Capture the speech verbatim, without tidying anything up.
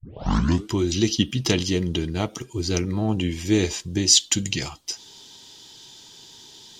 Il oppose l'équipe italienne de Naples aux Allemands du VfB Stuttgart.